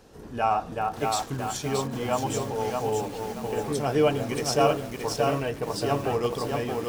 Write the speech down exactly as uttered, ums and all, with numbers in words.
la, la, la exclusión, digamos, o, o, o que las personas deban ingresar por tener una discapacidad por otros medios.